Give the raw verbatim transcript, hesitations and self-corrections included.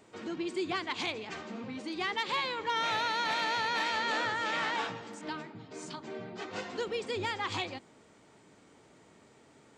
Louisiana, hey, Louisiana, hey, right. Start something, Louisiana, hey.